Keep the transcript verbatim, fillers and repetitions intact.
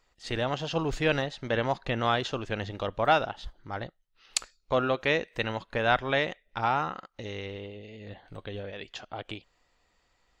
Si le damos a soluciones, veremos que no hay soluciones incorporadas, ¿vale? Con lo que tenemos que darle a eh, lo que yo había dicho, aquí.